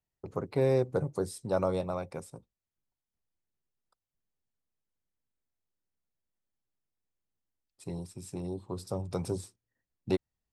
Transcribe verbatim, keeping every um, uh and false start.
¿Por qué? Pero pues ya no había nada que hacer. Sí, sí, sí, justo. Entonces,